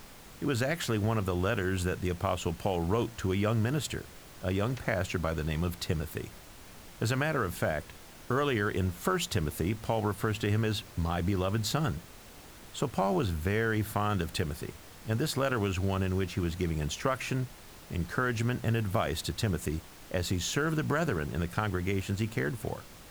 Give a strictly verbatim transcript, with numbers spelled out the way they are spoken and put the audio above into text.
It was actually one of the letters that the Apostle Paul wrote to a young minister, a young pastor by the name of Timothy. As a matter of fact, earlier in First Timothy, Paul refers to him as my beloved son. So Paul was very fond of Timothy, and this letter was one in which he was giving instruction, encouragement, and advice to Timothy as he served the brethren in the congregations he cared for.